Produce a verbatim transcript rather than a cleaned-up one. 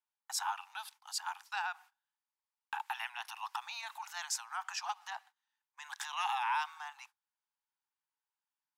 أسعار النفط، أسعار الذهب، العملات الرقمية، كل ذلك سنناقش وأبدأ من قراءة عامة